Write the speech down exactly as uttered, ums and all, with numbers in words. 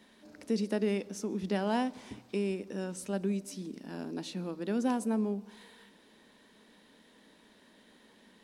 kteří tady jsou už déle, i sledující našeho videozáznamu.